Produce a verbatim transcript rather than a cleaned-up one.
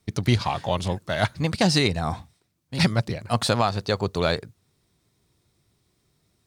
vittu vihaa konsultteja. Niin mikä siinä on? En mä tiedä. Onko se vaan se, että joku tulee